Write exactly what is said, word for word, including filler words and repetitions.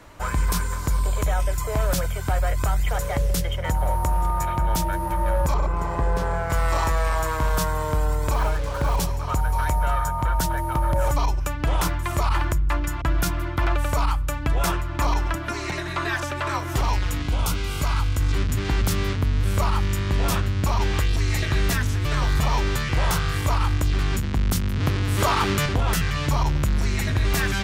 two thousand four, runway two five right at Foxtrot, taxi position and hold.